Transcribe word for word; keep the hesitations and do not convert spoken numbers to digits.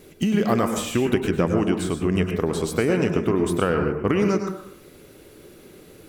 Или она все-таки доводится до некоторого состояния, которое устраивает рынок,